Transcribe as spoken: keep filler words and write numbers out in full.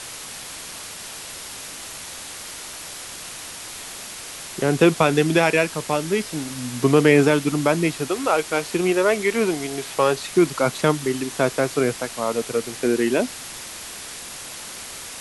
Yani tabii pandemide her yer kapandığı için buna benzer durum ben de yaşadım da arkadaşlarımı yine ben görüyordum, gündüz falan çıkıyorduk. Akşam belli bir saatten sonra yasak vardı hatırladığım kadarıyla.